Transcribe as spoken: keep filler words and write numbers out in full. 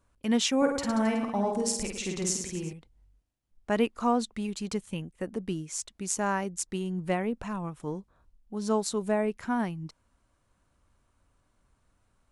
In a short time all this picture disappeared, but it caused Beauty to think that the Beast, besides being very powerful, was also very kind.